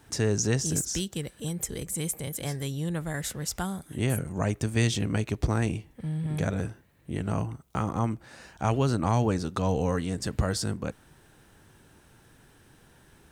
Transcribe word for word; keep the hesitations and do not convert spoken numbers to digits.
to existence. You speak it into existence, and the universe responds. Yeah, write the vision, make it plain. Mm-hmm. You gotta, you know, I, I'm. I wasn't always a goal oriented person, but